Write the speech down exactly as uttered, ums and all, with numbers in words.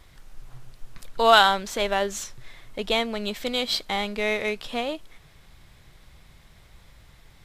or um, save as again when you finish and go OK.